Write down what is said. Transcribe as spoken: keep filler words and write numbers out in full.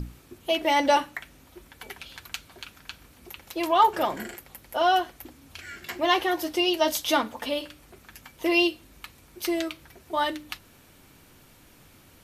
Hey, Panda. You're welcome. Uh, when I count to three, let's jump, okay? Three, two, one.